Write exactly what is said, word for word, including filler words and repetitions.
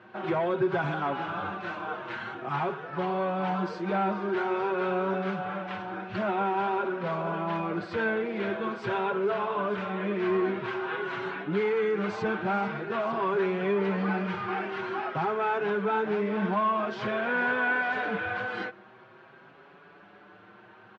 یاد دهم عباس یزدان کردار سید و سرایی میر و سپهداری قمر بنی هاشم